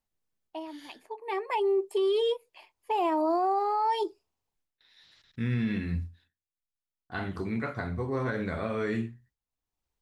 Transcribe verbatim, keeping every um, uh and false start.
Em hạnh phúc lắm anh chị. Phèo ơi. Ừm, anh cũng rất hạnh phúc với em nữa ơi.